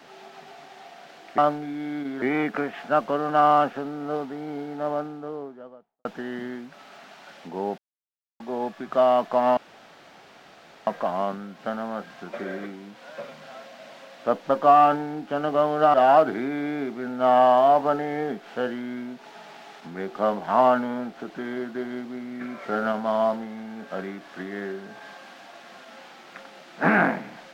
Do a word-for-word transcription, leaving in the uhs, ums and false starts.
श्री कृष्ण करुणा सिंधु दीनबंधु जगत्पते गोप गोपिका कांत नमस्ते तप्तकांचन गौरा राधे वृंदावनेश्वरी मेघभानुसुते देवी प्रणमामि हरिप्रिये।